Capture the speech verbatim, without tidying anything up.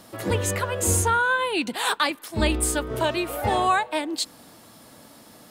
Please come inside. I've plates of putty four and...